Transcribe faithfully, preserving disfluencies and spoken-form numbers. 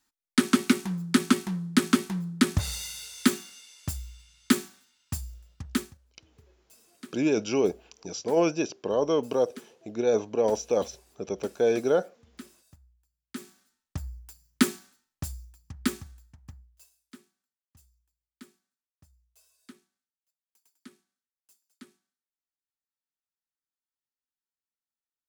Привет, Джой. Я снова здесь. Правда, брат играет в Brawl Stars? Это такая игра?